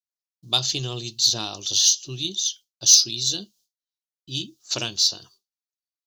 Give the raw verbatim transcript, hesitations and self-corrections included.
Va finalitzar els estudis a Suïssa i França.